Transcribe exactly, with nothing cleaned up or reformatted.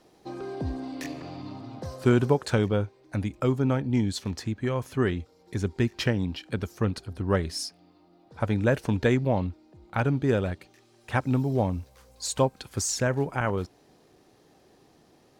third of October, and the overnight news from T P R three is a big change at the front of the race. Having led from day one, Adam Bialek, cap number one, stopped for several hours